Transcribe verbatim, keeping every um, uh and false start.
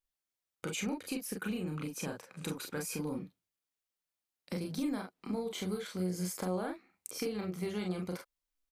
«Почему птицы клином летят?» — вдруг спросил он. Регина молча вышла из-за стола, сильным движением подхватила